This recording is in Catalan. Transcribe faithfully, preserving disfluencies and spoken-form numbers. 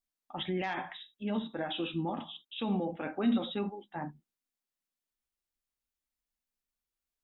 Els llacs i els braços morts són molt freqüents al seu voltant.